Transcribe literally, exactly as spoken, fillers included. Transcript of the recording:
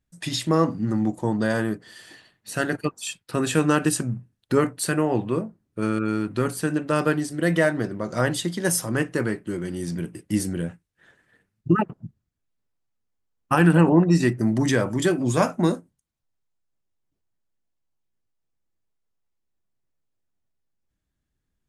pişmanım bu konuda yani. Seninle tanış- tanışalı neredeyse dört sene oldu. Ee, dört senedir daha ben İzmir'e gelmedim. Bak aynı şekilde Samet de bekliyor beni İzmir, İzmir'e. Burak, aynen hani onu diyecektim. Buca. Buca uzak mı?